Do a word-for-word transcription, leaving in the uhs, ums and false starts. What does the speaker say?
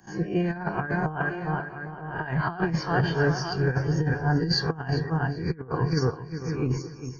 Yeah, I highly specialist to represent undescribed hero, hero, hero.